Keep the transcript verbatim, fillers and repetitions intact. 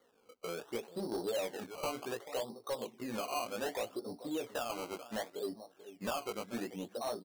uh, flexibel. Ja, als ontvankelijk kan, kan het prima aan. En ook als je een keer samen gesnapt eet, maakt het natuurlijk niks uit.